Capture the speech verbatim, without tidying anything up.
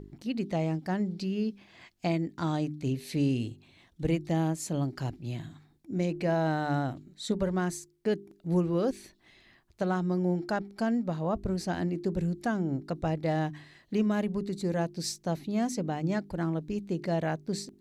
ditayangkan di N I T V. Berita selengkapnya. Mega Supermarket Woolworths telah mengungkapkan bahwa perusahaan itu berhutang kepada lima ribu tujuh ratus stafnya sebanyak kurang lebih tiga ratus